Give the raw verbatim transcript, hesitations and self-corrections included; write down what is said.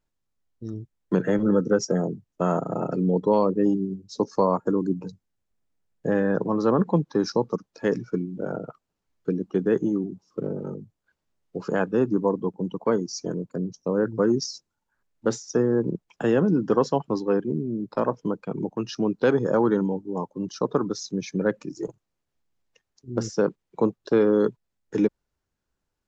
مم. من أيام المدرسة يعني، فالموضوع جاي صدفة حلوة جدا. آه، وأنا زمان كنت شاطر بتهيألي في ال- في الابتدائي، وفي وفي إعدادي برضه كنت كويس، يعني كان مستواي مم. كويس. بس آه، أيام الدراسة وإحنا صغيرين تعرف ما كان ما كنتش منتبه أوي للموضوع، كنت شاطر بس مش مركز يعني. مم. بس آه، كنت آه،